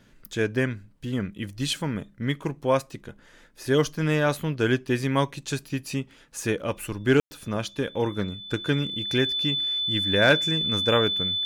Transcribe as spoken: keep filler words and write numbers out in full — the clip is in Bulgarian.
че ядем, пием и вдишваме микропластика, все още не е ясно дали тези малки частици се абсорбират в нашите органи, тъкани и клетки и влияят ли на здравето ни.